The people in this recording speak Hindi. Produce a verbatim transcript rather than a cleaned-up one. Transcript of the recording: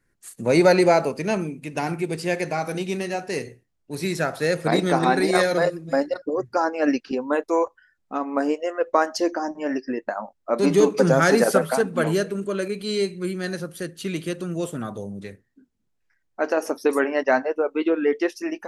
वही वाली बात होती ना कि दान की बचिया के दांत नहीं गिने जाते। उसी हिसाब से फ्री भाई में मिल रही कहानियां है और मैं भाई। मैंने बहुत कहानियां लिखी है। मैं तो अ, महीने में पांच छह कहानियां लिख लेता हूँ। तो अभी जो तो पचास से तुम्हारी ज्यादा सबसे कहानियां हो बढ़िया गई। तुमको लगे कि एक भाई मैंने सबसे अच्छी लिखी है, तुम वो सुना दो मुझे। अच्छा, सबसे बढ़िया जाने तो अभी जो लेटेस्ट लिखा